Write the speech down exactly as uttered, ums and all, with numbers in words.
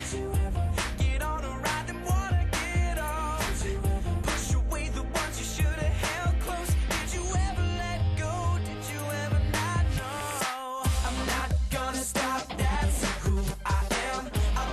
Get on a ride and wanna get off. Push away the ones you should have held close. Did you ever let go? Did you ever not know? I'm not gonna stop, that's who I am.